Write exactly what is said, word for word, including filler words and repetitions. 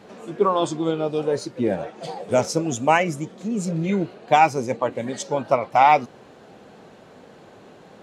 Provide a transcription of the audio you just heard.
E para o nosso governador Darcy Piana. Já somos mais de quinze mil casas e apartamentos contratados.